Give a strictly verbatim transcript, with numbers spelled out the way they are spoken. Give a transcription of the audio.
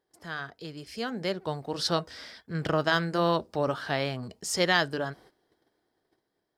Esta edición del concurso Rodando por Jaén será durante